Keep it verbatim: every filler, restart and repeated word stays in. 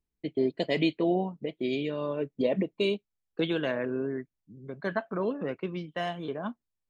thì chị có thể đi tour để chị ờ, giảm được cái kiểu như là những cái rắc rối về cái visa gì đó.